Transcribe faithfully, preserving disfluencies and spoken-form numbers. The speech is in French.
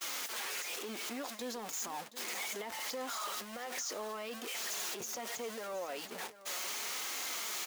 Ils eurent deux enfants, l'acteur Max Roeg et Satell Roeg.